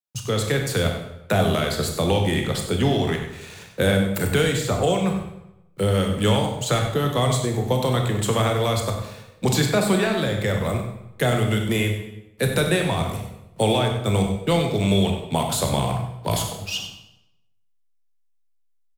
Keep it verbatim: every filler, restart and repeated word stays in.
hauskoja sketsejä tällaisesta logiikasta juuri. Töissä on, joo, sähköä kanssa niin kuin kotonakin, mutta se on vähän erilaista. Mutta siis tässä on jälleen kerran käynyt nyt niin, että demari on laittanut jonkun muun maksamaan laskunsa.